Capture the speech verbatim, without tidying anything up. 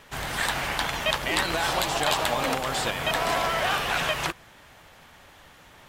And that one's just one more save.